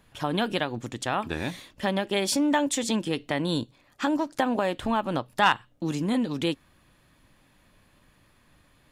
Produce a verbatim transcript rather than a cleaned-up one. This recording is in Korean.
변혁이라고 부르죠. 네. 변혁의 신당 추진 기획단이 한국당과의 통합은 없다. 우리는 우리의